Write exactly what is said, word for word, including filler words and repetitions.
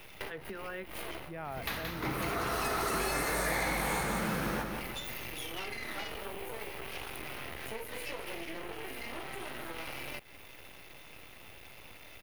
I feel like. Yeah, and